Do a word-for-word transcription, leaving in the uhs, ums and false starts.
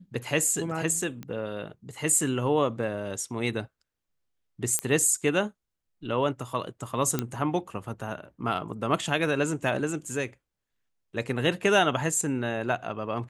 بتحس ومع بتحس ب... بتحس اللي هو ب... اسمه ايه ده، بستريس كده. اللي هو انت خل... انت خلاص الامتحان بكره، فانت ما قدامكش حاجه، ده لازم تع... لازم تذاكر. لكن غير كده انا بحس ان لا، ببقى